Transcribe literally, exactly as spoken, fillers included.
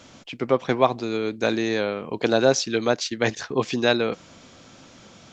tu peux pas prévoir de- d'aller euh, au Canada si le match il va être au final euh,